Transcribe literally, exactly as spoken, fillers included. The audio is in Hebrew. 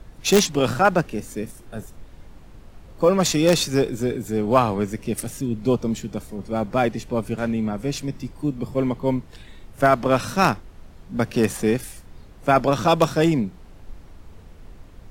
כשיש ברכה בכסף, אז כל מה שיש זה, זה, זה וואו, איזה כיף, הסעודות המשותפות, והבית יש פה אווירה נעימה, ויש מתיקות בכל מקום, והברכה בכסף, והברכה בחיים.